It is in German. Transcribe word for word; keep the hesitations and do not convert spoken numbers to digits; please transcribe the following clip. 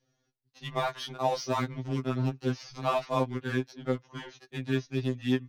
Die magischen Aussagen wurden und das Strafverbot überprüft, in das nicht in jedem